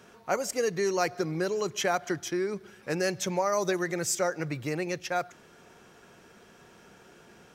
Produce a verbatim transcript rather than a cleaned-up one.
I was going to do like the middle of chapter two, and then tomorrow they were going to start in the beginning of chapter